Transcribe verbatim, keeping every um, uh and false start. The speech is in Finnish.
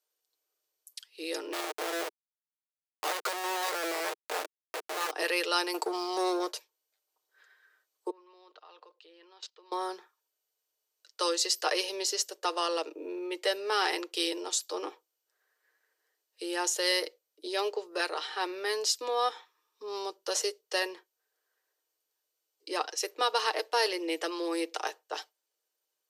Ja nyt on aika nuorena, että mä oon erilainen kuin muut. Kun muut alkoi kiinnostumaan toisista ihmisistä tavalla, miten mä en kiinnostunut. Ja se jonkun verran hämmensi mua, mutta sitten, ja sitten mä vähän epäilin niitä muita, että